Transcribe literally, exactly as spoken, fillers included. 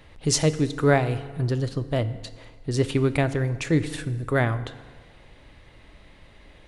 His head was grey and a little bent, as if he were gathering truth from the ground.